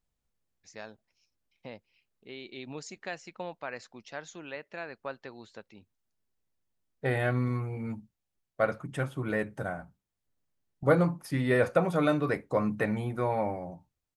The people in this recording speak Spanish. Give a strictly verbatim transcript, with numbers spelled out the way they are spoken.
Especial. Y, y música así como para escuchar su letra, ¿de cuál te gusta a ti? Em, para escuchar su letra. Bueno, si estamos hablando de contenido